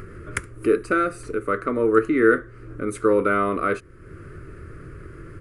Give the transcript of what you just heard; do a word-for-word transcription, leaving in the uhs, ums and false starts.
Git test. If I come over here and scroll down, I